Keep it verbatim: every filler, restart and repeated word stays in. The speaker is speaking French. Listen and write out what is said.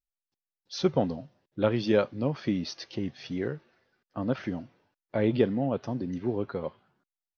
Cependant, la rivière Northeast Cape Fear, un affluent, a également atteint des niveaux records.